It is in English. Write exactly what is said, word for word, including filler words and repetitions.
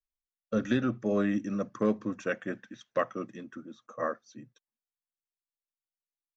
A little boy in a purple jacket is buckled into his car seat.